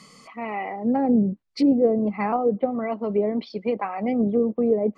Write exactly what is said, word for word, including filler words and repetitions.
嗨，那你这个你还要专门儿和别人匹配答案，那你就是故意来